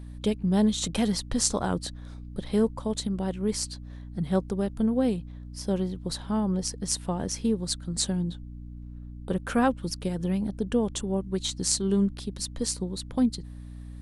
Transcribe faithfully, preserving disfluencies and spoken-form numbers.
Jack managed to get his pistol out, but Hale caught him by the wrist and held the weapon away so that it was harmless as far as he was concerned. But a crowd was gathering at the door toward which the saloon keeper's pistol was pointed.